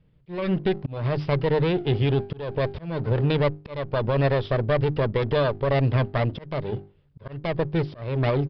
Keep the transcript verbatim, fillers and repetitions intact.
Atlantic ମହାସାଗରରେ ଏହି ଋତୁର ପ୍ରଥମ ଘୂର୍ଣ୍ଣିବାତ୍ୟାର ପବନର ସର୍ବାଧିକ ବେଗ ଅପରାହ୍ନ ପାଞ୍ଚଟାରେ ଘଣ୍ଟା ପ୍ରତି ଶହେ ମାଇଲ